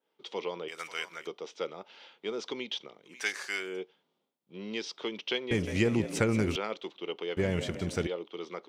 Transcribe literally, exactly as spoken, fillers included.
tworzone jeden do jednego ta scena i ona jest komiczna. I tych nieskończenie wielu celnych żartów, które pojawiają się w tym serialu, które znakomicie